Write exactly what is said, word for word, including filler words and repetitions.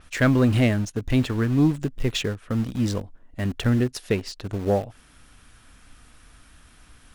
With trembling hands, the painter removed the picture from the easel and turned its face to the wall.